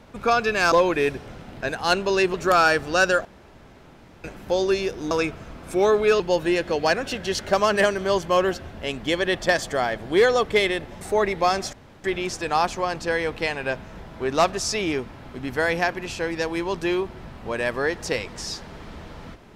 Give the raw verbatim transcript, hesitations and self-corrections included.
Continental loaded, an unbelievable drive, leather, fully lolly, four-wheelable vehicle. Why don't you just come on down to Mills Motors and give it a test drive? We are located forty Bond Street East in Oshawa, Ontario, Canada. We'd love to see you. We'd be very happy to show you that we will do whatever it takes.